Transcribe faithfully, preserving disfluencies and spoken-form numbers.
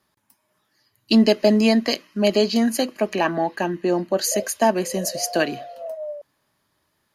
Independiente Medellín se proclamó campeón por sexta vez en su historia.